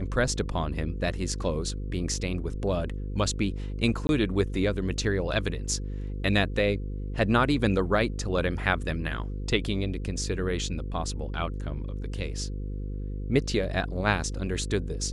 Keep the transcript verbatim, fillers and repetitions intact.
impressed upon him that his clothes, being stained with blood, must be included with the other material evidence, and that they had not even the right to let him have them now, taking into consideration the possible outcome of the case. Mitya at last understood this,